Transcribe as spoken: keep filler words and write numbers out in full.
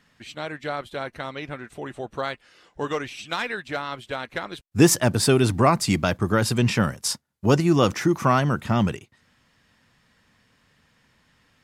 Schneider Jobs dot com, eight hundred forty-four pride, or go to Schneider Jobs dot com. This episode is brought to you by Progressive Insurance. Whether you love true crime or comedy,